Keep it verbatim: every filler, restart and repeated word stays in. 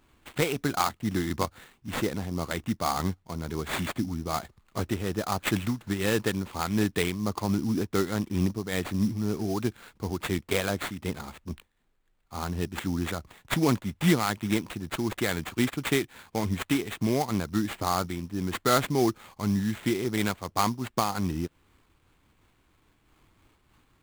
fabelagtig løber, især når han var rigtig bange, og når det var sidste udvej. Og det havde det absolut været, da den fremmede dame var kommet ud af døren inde på værelse ni hundrede og otte på Hotel Galaxy den aften. Arne havde besluttet sig. Turen gik direkte hjem til det tostjernede turisthotel, hvor en hysterisk mor og en nervøs far ventede med spørgsmål og nye ferievenner fra bambusbaren nede.